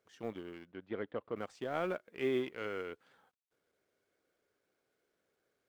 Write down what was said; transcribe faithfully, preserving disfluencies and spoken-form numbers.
fonction de, de directeur commercial et euh,